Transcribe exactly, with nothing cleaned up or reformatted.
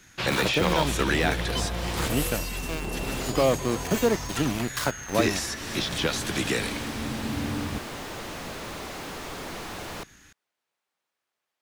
And they shut off the reactors. 그러니까 누가 그 표절의 기준이 이미 다 들어와 있는. This is just the beginning.